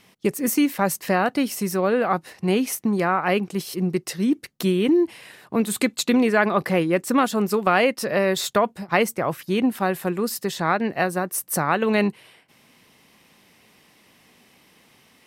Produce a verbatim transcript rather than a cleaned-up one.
Jetzt ist sie fast fertig. Sie soll ab nächstem Jahr eigentlich in Betrieb gehen. Und es gibt Stimmen, die sagen, okay, jetzt sind wir schon so weit. Äh, Stopp heißt ja auf jeden Fall Verluste, Schadenersatzzahlungen.